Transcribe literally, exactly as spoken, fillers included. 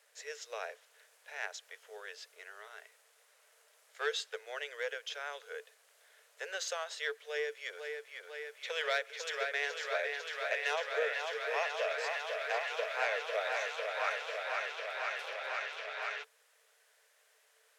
his life passed before his inner eye. First the morning red of childhood, then the saucier play of youth, till he ripens to the man's life, and now burns to hot dust after the higher price.